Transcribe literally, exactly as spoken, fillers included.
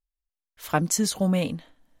Fremtidsroman